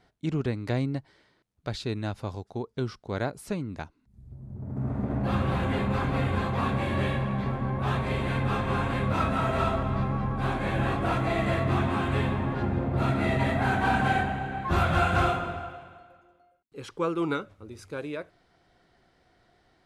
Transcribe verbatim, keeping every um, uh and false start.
Hiruren gain, Base Nafarroko euskuara zein da. Eskualduna, aldizkariak,